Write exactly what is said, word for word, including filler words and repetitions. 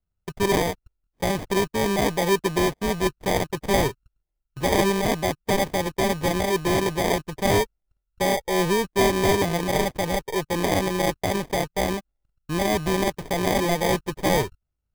Itulah संस्कृति में बहुत बेसी विस्तृत छै, जहन में बच्चा सबके जनै देल जाइत छै तऽ एहि के लेल हमरा सभक उपनयन में कम सँ कम नौ दिनक समय लगैत छै।